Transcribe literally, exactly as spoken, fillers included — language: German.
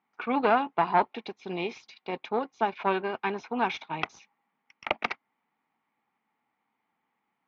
Kruger behauptete zunächst, der Tod sei Folge eines Hungerstreiks.